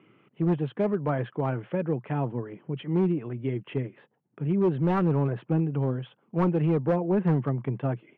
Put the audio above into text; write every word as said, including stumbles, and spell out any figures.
He was discovered by a squad of federal cavalry, which immediately gave chase, but he was mounted on a splendid horse, one that he had brought with him from Kentucky.